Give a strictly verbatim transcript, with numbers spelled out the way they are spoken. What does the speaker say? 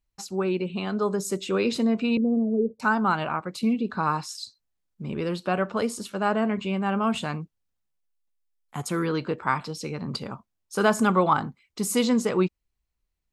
way to handle the situation. If you even waste time on it, opportunity cost, maybe there's better places for that energy and that emotion. That's a really good practice to get into. So that's number one, decisions that we